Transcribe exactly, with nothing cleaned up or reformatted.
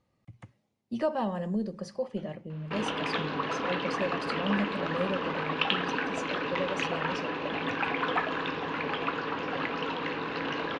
Igapäevane mõõdukas kohvitarbimine täiskasvanueas aitab seevastu langetada neerutada aktiivsetesse põlvesse jäämise ohtu.